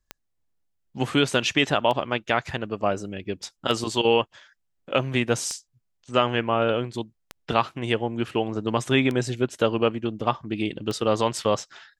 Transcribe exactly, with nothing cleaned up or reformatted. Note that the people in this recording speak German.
wofür es dann später aber auch einmal gar keine Beweise mehr gibt. Also so irgendwie, dass, sagen wir mal, irgend so Drachen hier rumgeflogen sind. Du machst regelmäßig Witze darüber, wie du einem Drachen begegnet bist oder sonst was.